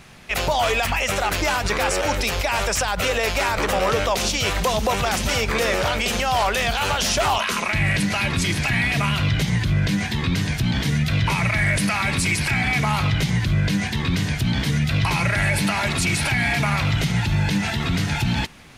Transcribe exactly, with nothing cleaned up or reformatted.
E poi la maestra Piagegas, urticante sa di elegante, molotov chic, bombo plastic, le Grand-Guignol, le Ravachol. Arresta il sistema, arresta il sistema, arresta il sistema.